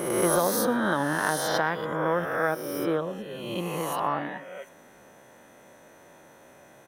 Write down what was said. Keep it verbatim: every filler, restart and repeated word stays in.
is also known as Jack Northrop Field in his honor.